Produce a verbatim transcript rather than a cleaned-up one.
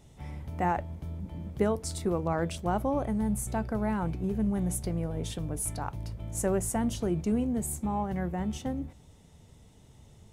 that built to a large level and then stuck around even when the stimulation was stopped. So essentially, doing this small intervention